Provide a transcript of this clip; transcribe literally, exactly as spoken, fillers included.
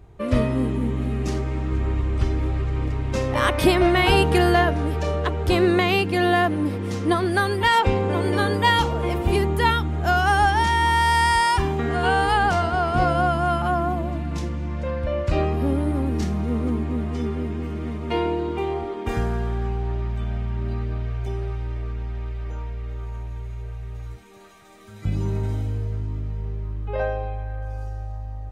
I can't make you love me, I can't make you love me. No, no, no, no, no, no, if you don't. Oh, oh, oh.